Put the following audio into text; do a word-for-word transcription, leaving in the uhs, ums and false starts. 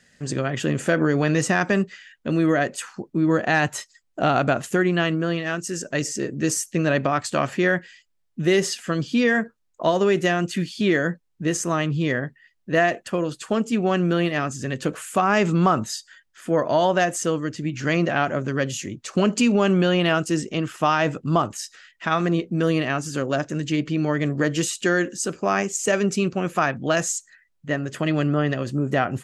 ago, actually in February when this happened, and we were at we were at uh, about thirty-nine million ounces. I said this thing that I boxed off here, this from here all the way down to here, this line here, that totals twenty-one million ounces, and it took five months for all that silver to be drained out of the registry. twenty-one million ounces in five months. How many million ounces are left in the J P Morgan registered supply? seventeen point five, less than the twenty-one million that was moved out in